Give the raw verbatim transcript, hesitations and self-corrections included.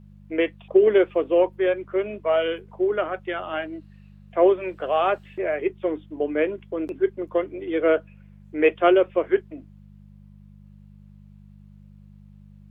mit Kohle versorgt werden können, weil Kohle hat ja einen tausend Grad Erhitzungsmoment und Hütten konnten ihre Metalle verhütten.